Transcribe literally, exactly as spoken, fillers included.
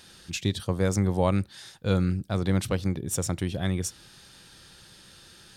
Städtetraversen geworden. Ähm, also dementsprechend ist das natürlich einiges.